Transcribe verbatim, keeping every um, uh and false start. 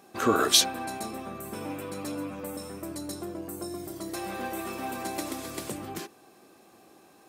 curves.